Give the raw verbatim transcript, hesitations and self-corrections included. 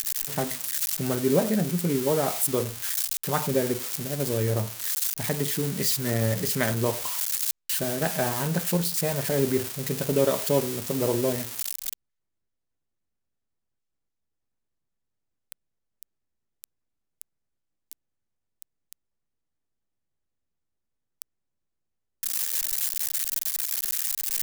حاجه. امال دلوقتي انا بشوف الوضع افضل. انت معاك مدرب، لعبه صغيره، محدش فيهم اسم اسم عملاق، فلا عندك فرصه تعمل حاجه كبيره، ممكن تاخد دوري ابطال لا قدر الله يعني.